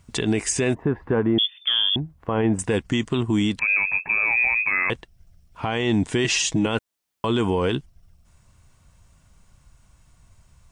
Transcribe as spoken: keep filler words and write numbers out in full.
An extensive study finds that people who eat high in fish, nuts, olive oil